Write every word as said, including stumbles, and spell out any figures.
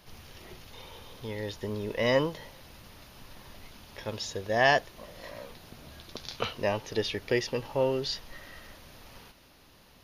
Here's the new end. Comes to that. Down to this replacement hose.